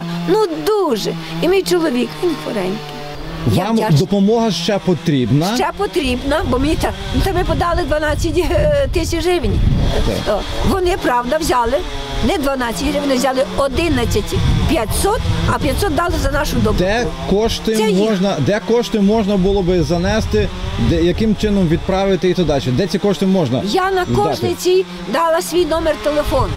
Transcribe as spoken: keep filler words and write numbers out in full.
Ну дуже. І мій чоловік, він хворенький. Вам я, я допомога ще потрібна? Ще потрібна, бо мені та, та ми подали дванадцять тисяч гривень. Так. Вони, правда, взяли, не дванадцять гривень, взяли одинадцять п'ятсот, а п'ятсот дали за нашу допомогу. Де кошти можна, де кошти можна було би занести, де, яким чином відправити і то далі? Де ці кошти можна? Я на кожній цій дала свій номер телефону.